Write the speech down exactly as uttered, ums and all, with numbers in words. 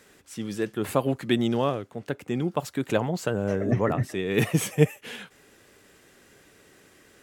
Si vous êtes le Farouk béninois, contactez-nous parce que clairement, ça, voilà, c'est... c'est...